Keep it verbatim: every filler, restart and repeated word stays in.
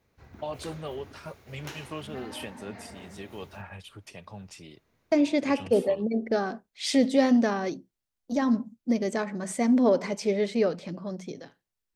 哦，真的，我他明明说是选择题，结果他还出填空题，但是我他给的真服了。那个试卷的样，那个叫什么 sample，它其实是有填空题的。